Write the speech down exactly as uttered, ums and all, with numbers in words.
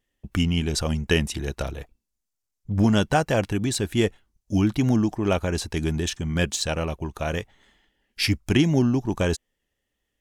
opiniile sau intențiile tale. Bunătatea ar trebui să fie ultimul lucru la care să te gândești când mergi seara la culcare și primul lucru care